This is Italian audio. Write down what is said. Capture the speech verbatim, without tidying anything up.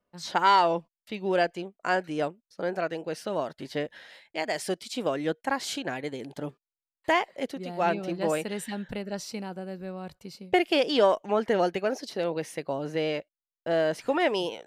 Ciao, figurati, addio. Sono entrata in questo vortice e adesso ti ci voglio trascinare dentro. Te e tutti Vieni, io quanti voglio voi. essere sempre trascinata dai tuoi vortici. Perché io molte volte quando succedono queste cose, uhm, siccome mi